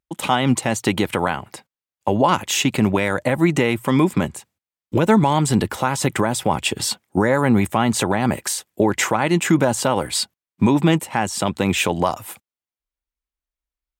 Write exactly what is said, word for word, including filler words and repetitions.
time-tested gift around. A watch she can wear every day for movement. Whether mom's into classic dress watches, rare and refined ceramics, or tried-and-true bestsellers, Movement has something she'll love.